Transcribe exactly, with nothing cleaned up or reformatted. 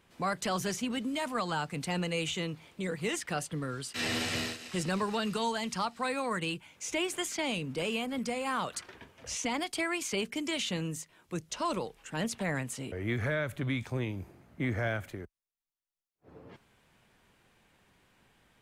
Mark tells us he would never allow contamination near his customers. His number one goal and top priority stays the same day in and day out. Sanitary, safe conditions with total transparency. You have to be clean. You have to.